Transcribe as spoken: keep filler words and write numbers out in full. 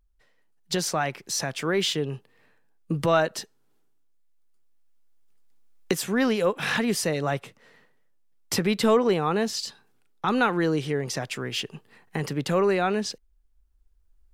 just like saturation, but it's really, how do you say, like, to be totally honest, I'm not really hearing saturation. And to be totally honest,